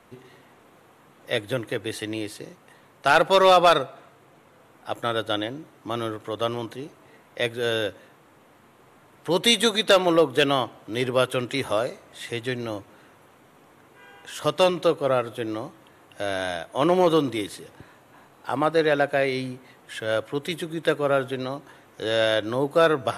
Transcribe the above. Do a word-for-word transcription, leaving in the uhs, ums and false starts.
একজনকে বেছে নিয়েছে। তারপরও আবার আপনারা জানেন মাননীয় প্রধানমন্ত্রী এক প্রতিযোগিতামূলক যেন নির্বাচনটি হয় সেজন্য স্বতন্ত্র করার জন্য অনুমোদন দিয়েছে। আমাদের এলাকায় এই প্রতিযোগিতা করার জন্য নৌকার